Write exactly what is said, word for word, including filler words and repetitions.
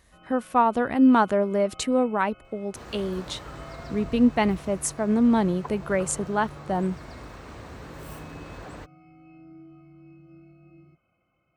Her father and mother lived to a ripe old age, reaping benefits from the money that Grace had left them.